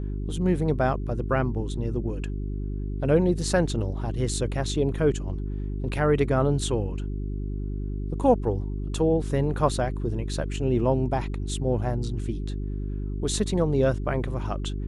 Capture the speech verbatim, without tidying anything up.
was moving about by the brambles near the wood, and only the sentinel had his Circassian coat on and carried a gun and sword. The corporal, a tall, thin Cossack with an exceptionally long back and small hands and feet, was sitting on the earth bank of a hut